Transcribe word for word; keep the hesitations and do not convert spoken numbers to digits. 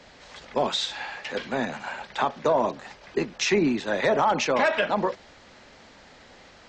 Boss, head man, top dog, big cheese, a head honcho. Captain! Number...